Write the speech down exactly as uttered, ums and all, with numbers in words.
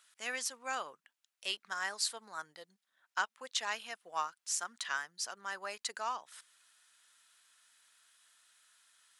There is a road, eight miles from London, up which I have walked sometimes on my way to golf.